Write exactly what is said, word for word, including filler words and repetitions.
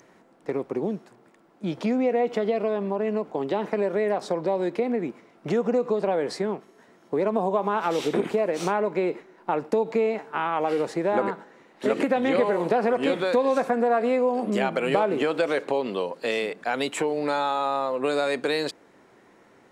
Te lo pregunto. ¿Y qué hubiera hecho ayer Robert Moreno con Yángel Herrera, Soldado y Kennedy? Yo creo que otra versión. Hubiéramos jugado más a lo que tú quieres, más a lo que, al toque, a la velocidad. Lo que, lo es que, que también yo, hay que preguntárselo, es que te, todo defender a Diego. Ya, pero vale. yo, yo te respondo. Eh, han hecho una rueda de prensa